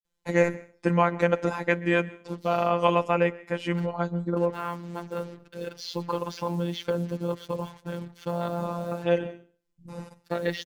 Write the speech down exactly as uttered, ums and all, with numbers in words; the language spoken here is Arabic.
الحاجات المعجنات الحاجات ديت بقى غلط عليك كجيم وحاجة كده برضه. عامة السكر أصلا ماليش فيه قد كده بصراحة، فاهم؟ فحلو. فقشطة.